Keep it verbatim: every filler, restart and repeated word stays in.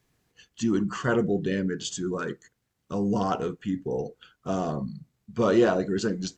do incredible damage to like a lot of people. Um, but yeah, like we were saying, just